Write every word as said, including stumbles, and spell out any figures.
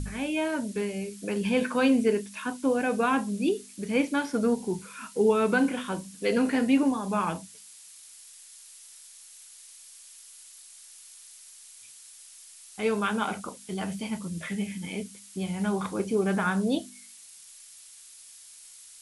معايا ب... اللي هي الكوينز اللي بتتحط ورا بعض دي، بتهيألي اسمها سودوكو، وبنك الحظ، لانهم كانوا بيجوا مع بعض. ايوه معانا ارقام، لا بس احنا كنا بنتخانق خناقات، يعني انا واخواتي وولاد عمي.